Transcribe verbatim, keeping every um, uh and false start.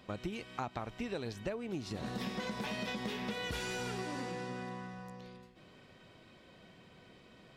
matí a partir de les deu i mitja.